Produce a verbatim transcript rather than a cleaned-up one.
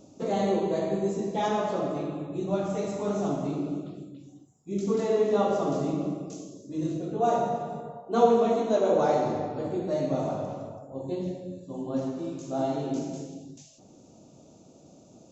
Tan u, that means this is tan of something, is what sec square something into derivative of something with respect to y. Now we multiply by y, multiplying by y. Okay, so multiplying